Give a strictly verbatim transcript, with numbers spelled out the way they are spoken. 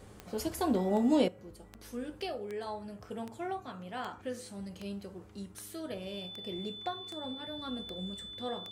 그래서 색상 너무 예쁘죠? 붉게 올라오는 그런 컬러감이라 그래서 저는 개인적으로 입술에 이렇게 립밤처럼 활용하면 너무 좋더라고요.